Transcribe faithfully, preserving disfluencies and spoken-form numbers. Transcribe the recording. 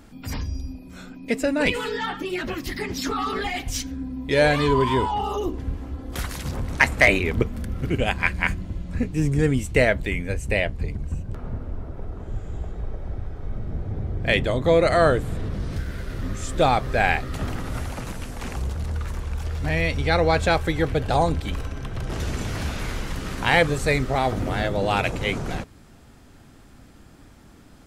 It's a knife. You will not be able to control it. Yeah, neither would you. I stab. Just let me stab things. I stab things. Hey, don't go to Earth. You stop that. Man, you gotta watch out for your badonkey. I have the same problem. I have a lot of cake now.